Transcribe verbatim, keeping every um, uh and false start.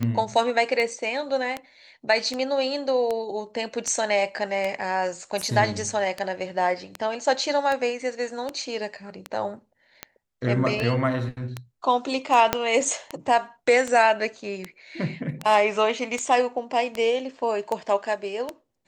Hum. Conforme vai crescendo, né, vai diminuindo o, o tempo de soneca, né, as quantidades de Sim. soneca, na verdade. Então, ele só tira uma vez e às vezes não tira, cara. Então, Eu, é ima- eu bem imagino. complicado mesmo. Tá pesado aqui. Mas hoje ele saiu com o pai dele, foi cortar o cabelo.